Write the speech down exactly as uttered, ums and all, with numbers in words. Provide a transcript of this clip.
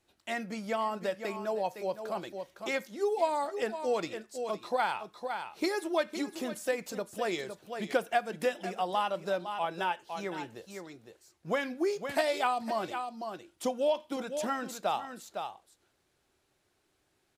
and beyond that they know are forthcoming. If you are an audience, a crowd, here's what you can say to the players, because evidently a lot of them are not hearing this. When we pay our money to walk through the turnstiles,